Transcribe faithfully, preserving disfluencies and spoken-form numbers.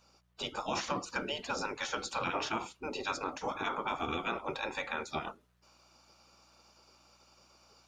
Die Großschutzgebiete sind geschützte Landschaften, die das Naturerbe bewahren und entwickeln sollen.